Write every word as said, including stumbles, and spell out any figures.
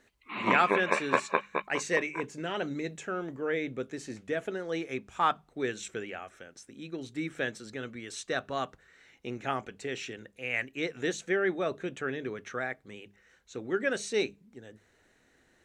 The offense is, I said, it's not a midterm grade, but this is definitely a pop quiz for the offense. The Eagles' defense is going to be a step up in competition, and it this very well could turn into a track meet. So we're going to see. You know,